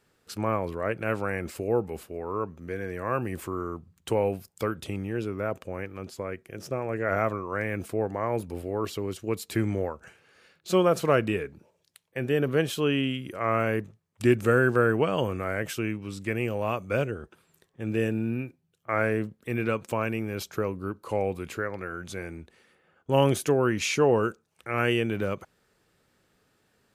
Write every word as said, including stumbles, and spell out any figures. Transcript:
miles, right? And I've ran four before. I've been in the Army for twelve, thirteen years at that point. And it's like, it's not like I haven't ran four miles before. So it's what's two more. So that's what I did. And then eventually I did very, very well. And I actually was getting a lot better. And then I ended up finding this trail group called the Trail Nerds. And long story short, I ended up